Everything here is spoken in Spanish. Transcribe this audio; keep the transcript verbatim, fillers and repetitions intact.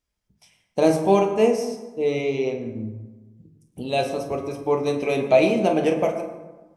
Transportes, eh, los transportes por dentro del país, la mayor parte.